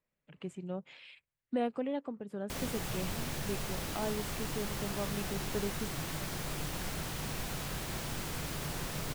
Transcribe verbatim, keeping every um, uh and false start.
porque si no, me da cólera con personas que se quejan de que, ay, es que yo no tengo amigos, pero es que